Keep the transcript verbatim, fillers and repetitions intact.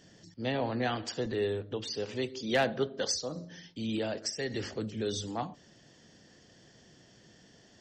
Mais on est en train de, d'observer qu'il y a d'autres personnes qui accèdent frauduleusement.